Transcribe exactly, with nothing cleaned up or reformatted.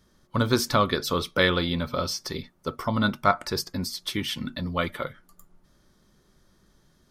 One of his targets was Baylor University, the prominent Baptist institution in Waco.